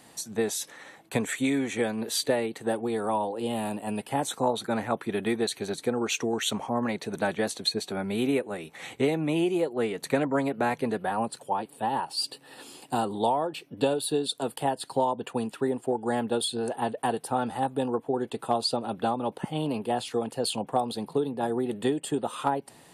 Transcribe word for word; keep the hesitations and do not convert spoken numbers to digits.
this confusion state that we are all in, and the cat's claw is going to help you to do this because it's going to restore some harmony to the digestive system immediately. Immediately. It's going to bring it back into balance quite fast. Uh, large doses of cat's claw, between three and four gram doses at, at a time, have been reported to cause some abdominal pain and gastrointestinal problems, including diarrhea, due to the high